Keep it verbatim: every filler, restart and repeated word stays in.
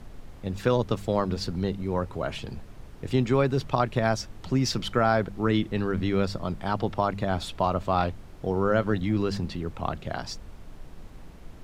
and fill out the form to submit your question. If you enjoyed this podcast, please subscribe, rate, and review us on Apple Podcasts, Spotify, or wherever you listen to your podcast.